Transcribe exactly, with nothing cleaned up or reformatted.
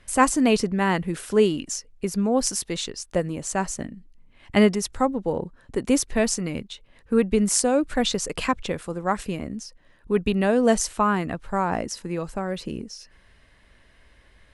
Assassinated man who flees is more suspicious than the assassin, and it is probable that this personage, who had been so precious a capture for the ruffians, would be no less fine a prize for the authorities.